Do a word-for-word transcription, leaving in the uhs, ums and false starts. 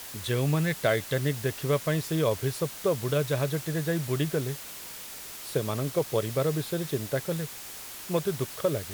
ଯେଉଁମାନେ ଟାଇଟାନିକ୍ ଦେଖିବା ପାଇଁ ସେଇ ଅଭିଶପ୍ତ ବୁଡ଼ାଜାହାଜଟିରେ ଯାଇ ବୁଡ଼ିଗଲେ, ସେମାନଙ୍କ ପରିବାର ବିଷୟରେ ଚିନ୍ତା କଲେ ମୋତେ ଦୁଃଖ ଲାଗେ।